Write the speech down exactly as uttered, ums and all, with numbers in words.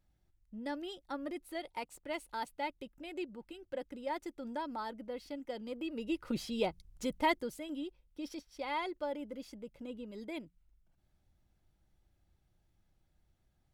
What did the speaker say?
नमीं 'अमृतसर ऐक्सप्रैस' आस्तै टिकटें दी बुकिंग प्रक्रिया च तुं'दा मार्गदर्शन करने दी मिगी खुशी ऐ, जित्थै तुसें गी किश शैल परिद्रिश्श दिक्खने गी मिलदे न।